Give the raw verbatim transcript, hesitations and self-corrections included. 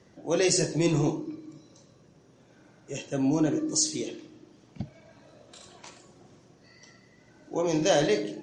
وليست منه يهتمون بالتصفية. ومن ذلك